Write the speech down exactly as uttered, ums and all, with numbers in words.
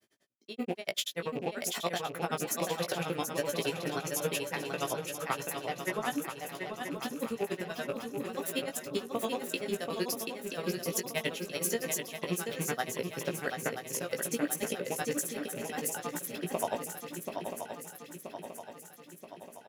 In which there were wars to help outcomes and social responsibility to not society and levels across everyone. So it's different.